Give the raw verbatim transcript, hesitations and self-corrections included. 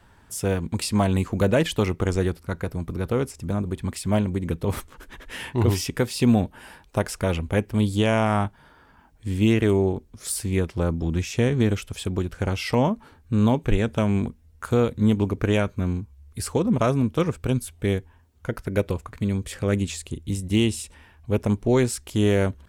максимально их угадать, что же произойдет, как к этому подготовиться, тебе надо быть максимально быть готов ко, вс- ко всему, так скажем. Поэтому я верю в светлое будущее, верю, что все будет хорошо, но при этом к неблагоприятным исходам разным тоже, в принципе, как-то готов, как минимум психологически. И здесь, в этом поиске,